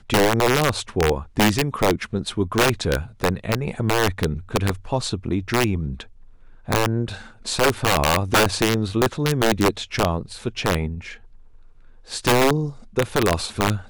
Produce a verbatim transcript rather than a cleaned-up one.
During the last war, these encroachments were greater than any American could have possibly dreamed, and so far there seems little immediate chance for change. Still, the philosopher